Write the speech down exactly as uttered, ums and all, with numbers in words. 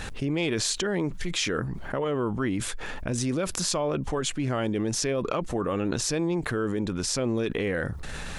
He made a stirring picture, however brief, as he left the solid porch behind him and sailed upward on an ascending curve into the sunlit air.